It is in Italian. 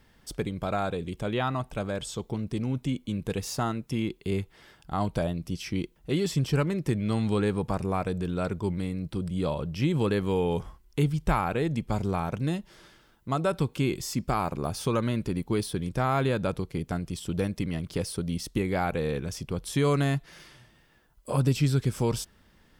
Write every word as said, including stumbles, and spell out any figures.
per imparare l'italiano attraverso contenuti interessanti e autentici. E io sinceramente non volevo parlare dell'argomento di oggi, volevo evitare di parlarne, ma dato che si parla solamente di questo in Italia, dato che tanti studenti mi hanno chiesto di spiegare la situazione, ho deciso che forse